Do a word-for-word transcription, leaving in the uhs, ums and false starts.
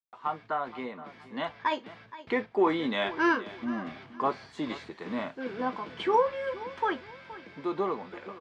ハンターゲームですね。はい。結構いいね。うん。うん。がっちりしててね。うん、なんか恐竜っぽい。ドドラゴンだよ。